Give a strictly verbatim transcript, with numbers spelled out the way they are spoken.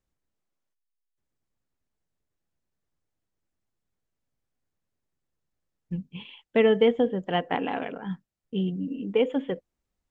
Pero de eso se trata, la verdad. Y de eso se